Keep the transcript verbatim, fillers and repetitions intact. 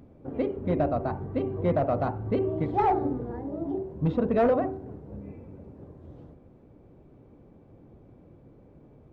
Kita tota, kita tota, kita. Mister tiga lo, Pak?